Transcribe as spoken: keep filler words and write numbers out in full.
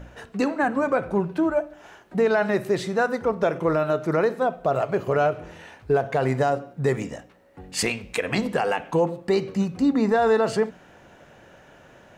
de una nueva cultura de la necesidad de contar con la naturaleza para mejorar la calidad de vida. Se incrementa la competitividad de las empresas.